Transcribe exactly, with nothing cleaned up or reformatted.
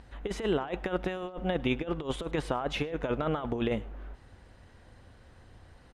इसे लाइक करते हुए अपने दीगर दोस्तों के साथ शेयर करना ना भूलें।